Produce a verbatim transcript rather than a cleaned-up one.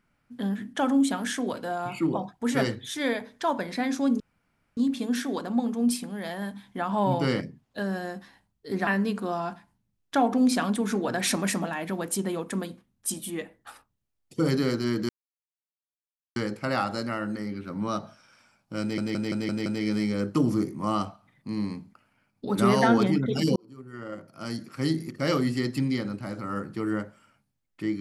嗯，赵忠祥是我的，哦，是我，不是，对，是赵本山说倪倪萍是我的梦中情人，然后，嗯对，呃，然后那个赵忠祥就是我的什么什么来着？我记得有这么几句。对对对对对，他俩在那儿那个什么，呃，那个那个那个那个那个那个那个斗嘴嘛，嗯。我觉然后得当我记得还有年这部就是呃，还还有一些经典的台词儿，就是。